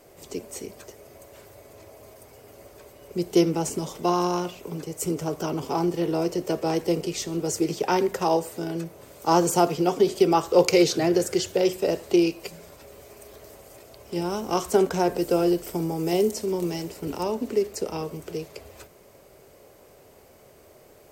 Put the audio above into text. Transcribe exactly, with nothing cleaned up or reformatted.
sieht. Mit dem, was noch war. Und jetzt sind halt da noch andere Leute dabei, denke ich schon, was will ich einkaufen? Ah, das habe ich noch nicht gemacht. Okay, schnell das Gespräch fertig. Ja, Achtsamkeit bedeutet von Moment zu Moment, von Augenblick zu Augenblick